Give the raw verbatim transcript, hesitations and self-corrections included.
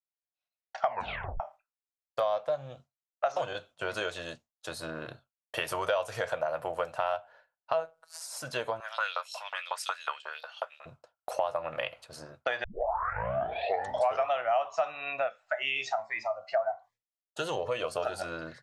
看不懂。对啊，但但是我觉得觉得这游戏就是撇除掉这个很难的部分，它它世界观跟它的画面都设计的我觉得很夸张的美，就是对对，很夸张的，然后真的非常非常的漂亮。就是我会有时候就是